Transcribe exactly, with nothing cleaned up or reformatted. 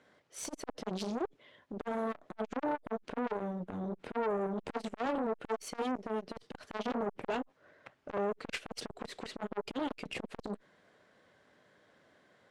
si ça te dit, ben, un jour on peut, euh, ben, on peut, euh, on peut se voir, on peut essayer de, de se partager mon plat, euh, que je fasse le couscous marocain et que tu me fasses.